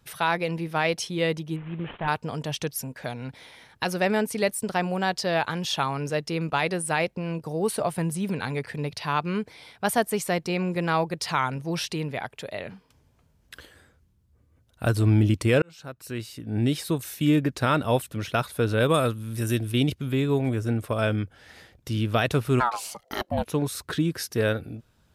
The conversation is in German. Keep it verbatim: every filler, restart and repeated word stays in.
Frage, inwieweit hier die G sieben Staaten unterstützen können. Also wenn wir uns die letzten drei Monate anschauen, seitdem beide Seiten große Offensiven angekündigt haben, was hat sich seitdem genau getan? Wo stehen wir aktuell? Also militärisch hat sich nicht so viel getan auf dem Schlachtfeld selber. Also wir sehen wenig Bewegung. Wir sehen vor allem die Weiterführung des Abnutzungskriegs, der